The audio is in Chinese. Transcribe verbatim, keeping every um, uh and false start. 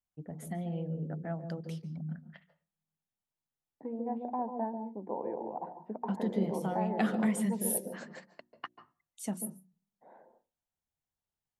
一个三也有一个，不然我都听了。这应该是二三四都有吧？就啊，对对 ，sorry，二三四，笑死。